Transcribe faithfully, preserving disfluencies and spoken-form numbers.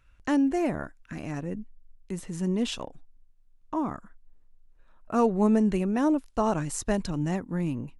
And there," I added, "is his initial, R. Oh, woman, the amount of thought I spent on that ring!